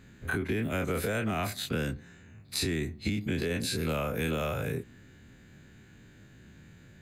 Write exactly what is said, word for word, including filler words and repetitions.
købt ind, og jeg var færdig med aftensmaden til Hit med dans, eller, eller